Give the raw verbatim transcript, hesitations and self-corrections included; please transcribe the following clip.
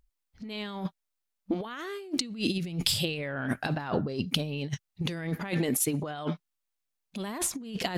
Now, why do we even care about weight gain during pregnancy? Well, last week I